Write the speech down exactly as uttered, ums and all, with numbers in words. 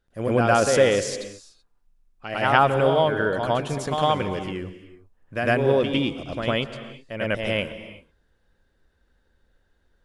And when, and when thou sayest, I have no longer a conscience in common with you, then will it be a plaint and a pain.